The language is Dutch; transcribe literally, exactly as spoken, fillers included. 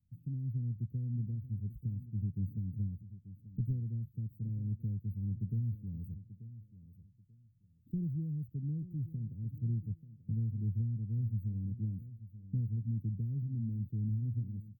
Vandaag zijn ook de komende dag nog op staatsbezoek in Frankrijk. De tweede dag staat vooral in het teken van het bedrijfsleven. Servië heeft de noodtoestand uitgeroepen vanwege de zware regenval in het land. Mogelijk moeten duizenden mensen hun huizen uit.